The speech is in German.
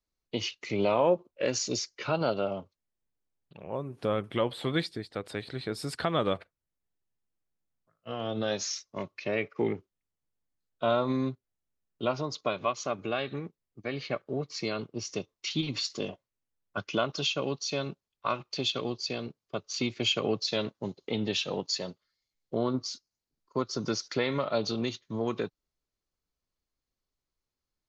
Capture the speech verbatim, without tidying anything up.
Ich glaube, es ist Kanada. Und da glaubst du richtig, tatsächlich. Es ist Kanada. Ah, nice. Okay, cool. Ähm, Lass uns bei Wasser bleiben. Welcher Ozean ist der tiefste? Atlantischer Ozean, Arktischer Ozean, Pazifischer Ozean und Indischer Ozean. Und kurzer Disclaimer, also nicht wo der